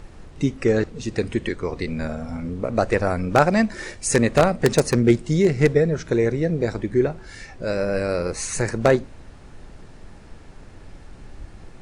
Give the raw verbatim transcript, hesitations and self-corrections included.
Tik egiten tutuk ordin uh, bateran barnen, zen eta pentsatzen baitie heben Euskal Herrian behar dugula uh, zerbait